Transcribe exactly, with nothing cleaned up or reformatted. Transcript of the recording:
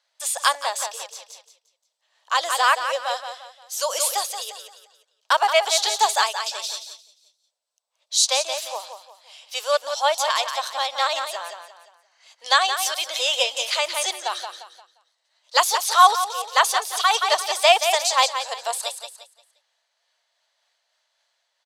dass es anders geht. Alle sagen immer, so ist das eben. Aber wer bestimmt das eigentlich? Stell dir vor, wir würden heute einfach mal Nein sagen. Nein zu den Regeln, die keinen Sinn machen. Lass uns rausgehen, lass uns zeigen, dass wir selbst entscheiden können, was richtig ist.